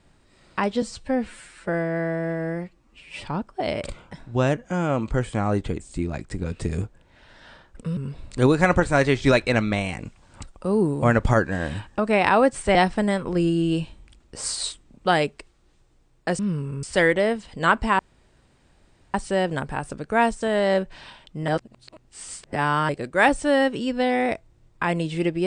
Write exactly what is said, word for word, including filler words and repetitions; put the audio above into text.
I just prefer chocolate. What um personality traits do you like to go to? Mm. What kind of personality traits do you like in a man? Oh, or in a partner? Okay, I would say definitely like assertive, not passive, not passive aggressive, no like aggressive either. I need you to be